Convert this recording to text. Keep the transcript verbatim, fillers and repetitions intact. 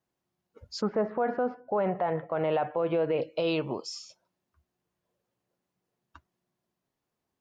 Sus esfuerzos cuentan con el apoyo de Airbus.